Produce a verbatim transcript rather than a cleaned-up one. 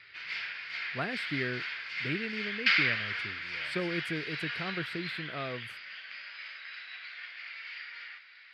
Last year, they didn't even make the N I T. Yeah. So it's a it's a conversation of